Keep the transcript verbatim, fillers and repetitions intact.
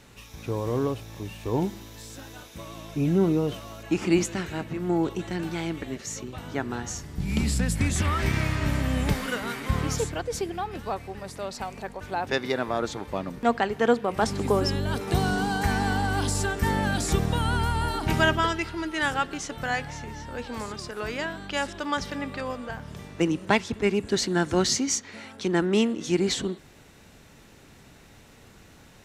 Και ο ρόλος που ζω είναι ο γιος μου. Η Χρήστα, αγάπη μου, ήταν μια έμπνευση για μας. Είσαι στη ζωή μου, είσαι η πρώτη συγγνώμη που ακούμε στο Soundtrack of Love. Φεύγει ένα βάρος από πάνω μου. Είναι ο καλύτερος μπαμπάς του κόσμου. Τι παραπάνω δείχνουμε την αγάπη σε πράξεις, όχι μόνο σε λόγια, και αυτό μας φέρνει πιο κοντά. Δεν υπάρχει περίπτωση να δώσεις και να μην γυρίσουν